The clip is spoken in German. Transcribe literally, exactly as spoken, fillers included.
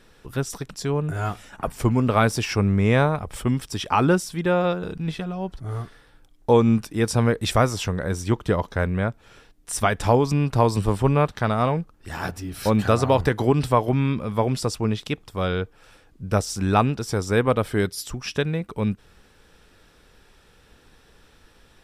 Restriktionen. Ja. Ab fünfunddreißig schon mehr, ab fünfzig alles wieder nicht erlaubt. Ja. Und jetzt haben wir, ich weiß es schon, es juckt ja auch keinen mehr, zweitausend, eintausendfünfhundert, keine Ahnung. Ja, die. Und das ist aber auch der Grund, warum warum es das wohl nicht gibt, weil das Land ist ja selber dafür jetzt zuständig und